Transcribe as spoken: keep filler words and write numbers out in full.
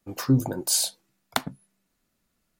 improvements.